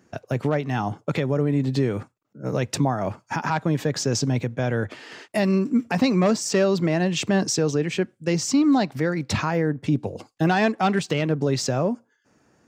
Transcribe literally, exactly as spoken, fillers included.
like right now. Okay, what do we need to do? Like tomorrow, how, how can we fix this and make it better? And I think most sales management, sales leadership, they seem like very tired people. And I un- understandably so.